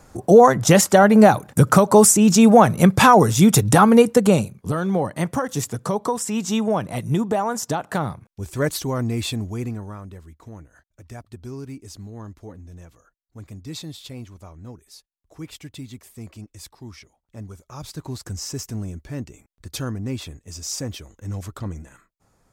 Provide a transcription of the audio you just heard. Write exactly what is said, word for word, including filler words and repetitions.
or just starting out, the Coco C G one empowers you to dominate the game. Learn more and purchase the Coco C G one at new balance dot com. With threats to our nation waiting around every corner, adaptability is more important than ever. When conditions change without notice, quick strategic thinking is crucial. And with obstacles consistently impending, determination is essential in overcoming them.